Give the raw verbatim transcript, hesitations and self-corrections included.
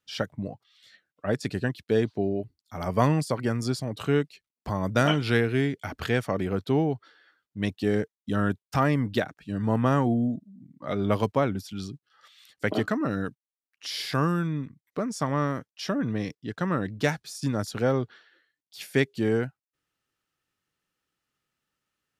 chaque mois. Right? C'est quelqu'un qui paye pour, à l'avance, organiser son truc, pendant ouais. le gérer, après faire les retours, mais qu'il y a un time gap. Il y a un moment où elle n'aura pas à l'utiliser. Fait qu'il ouais. y a comme un churn, pas nécessairement churn, mais il y a comme un gap ici naturel qui fait que